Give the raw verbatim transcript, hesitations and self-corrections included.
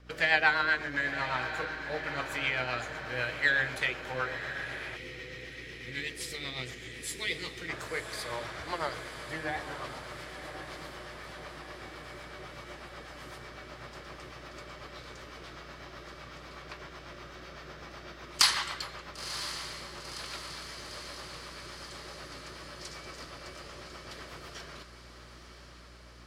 Put that on and then uh, open up the, uh, the air intake port. And it's, uh, it's lighting up pretty quick, so I'm going to do that now.